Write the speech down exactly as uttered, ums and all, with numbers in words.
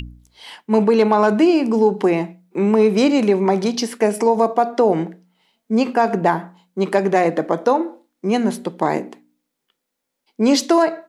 Мы были молодые и глупые. Мы верили в магическое слово «потом». Никогда, никогда это «потом» не наступает. Ничто